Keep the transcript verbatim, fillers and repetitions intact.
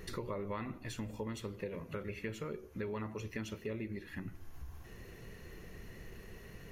Francisco Galván es un joven soltero, religioso, de buena posición social y virgen.